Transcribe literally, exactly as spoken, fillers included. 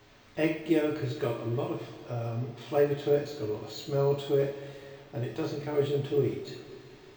Egg yolk has got a lot of um, flavour to it, it's got a lot of smell to it, and it does encourage them to eat.